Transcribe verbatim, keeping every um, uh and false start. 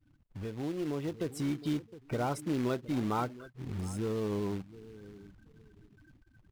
Ve vůni můžete cítit krásný mletý mak z